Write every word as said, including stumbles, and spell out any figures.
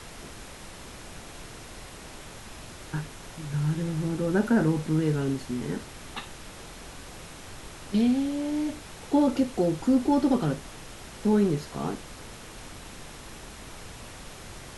あ、なるほど。だからロープウェイがあるんですね。えー、ここは結構空港とかから遠いんですか？